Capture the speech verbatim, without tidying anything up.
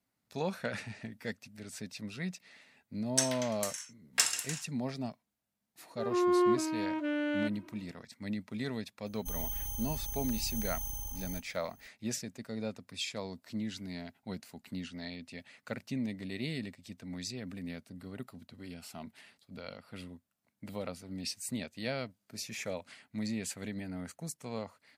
плохо, как теперь с этим жить, но этим можно в хорошем смысле манипулировать, манипулировать по-доброму. Но вспомни себя для начала. Если ты когда-то посещал книжные, ой, тьфу, книжные эти картинные галереи или какие-то музеи, блин, я это говорю, как будто бы я сам туда хожу два раза в месяц. Нет, я посещал музеи современного искусства,